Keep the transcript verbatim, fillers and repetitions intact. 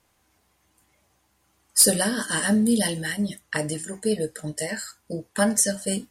Cela a amené l'Allemagne à développer le Panther ou Panzerv.